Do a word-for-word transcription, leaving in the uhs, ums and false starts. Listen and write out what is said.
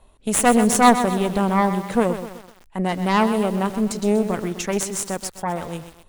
He said himself that he had done all he could, and that now he had nothing to do but retrace his steps quietly,